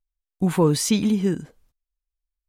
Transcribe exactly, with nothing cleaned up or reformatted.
Uforudsigelighed.